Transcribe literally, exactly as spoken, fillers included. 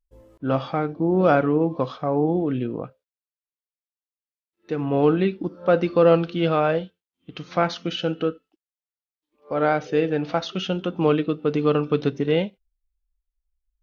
লসাগু আৰু গসাউ উলিওৱা। তে মৌলিক উৎপাদীকৰণ কি হয়? এইটো ফাৰ্ষ্ট কুৱেশ্যনটোত কৰা আছে। দেন ফাৰ্ষ্ট কুৱেশ্যনটোত মৌলিক উৎপাদীকৰণ পদ্ধতিৰে